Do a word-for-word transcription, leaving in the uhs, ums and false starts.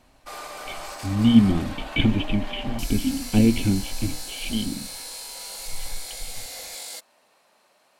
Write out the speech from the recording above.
Niemand kann sich dem Fluch des Alterns entziehen.